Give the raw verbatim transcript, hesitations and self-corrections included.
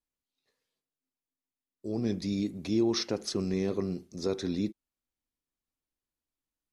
Ohne die geostationären Satelliten